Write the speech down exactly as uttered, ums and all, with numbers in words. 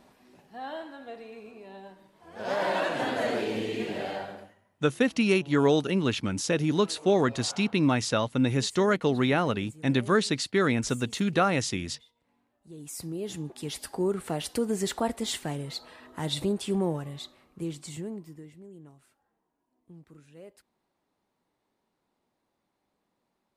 Anna Maria. Anna Maria. The fifty-eight-year-old Englishman said he looks forward to steeping myself in the historical reality and diverse experience of the two dioceses. E é isso mesmo que este coro faz todas as quartas-feiras, às vinte e uma horas, desde junho de dois mil e nove. Um projeto